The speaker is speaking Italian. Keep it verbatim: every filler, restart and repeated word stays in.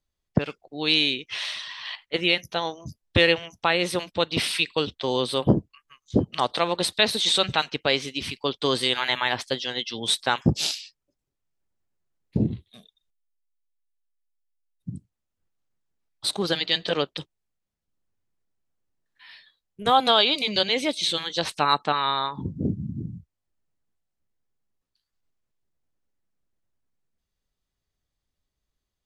per cui e diventa un- per un paese un po' difficoltoso. No, trovo che spesso ci sono tanti paesi difficoltosi, non è mai la stagione giusta. Scusami, ti ho interrotto. No, no, io in Indonesia ci sono già stata.